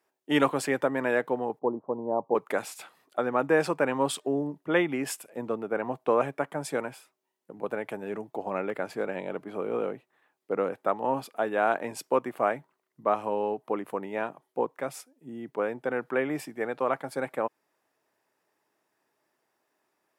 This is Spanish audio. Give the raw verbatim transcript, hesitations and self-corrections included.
Y nos consiguen también allá como Polifonía Podcast. Además de eso, tenemos un playlist en donde tenemos todas estas canciones. Voy a tener que añadir un cojonal de canciones en el episodio de hoy. Pero estamos allá en Spotify bajo Polifonía Podcast. Y pueden tener playlist y tiene todas las canciones que